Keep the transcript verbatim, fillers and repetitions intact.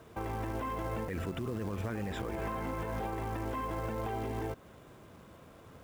El futuro de Volkswagen es hoy.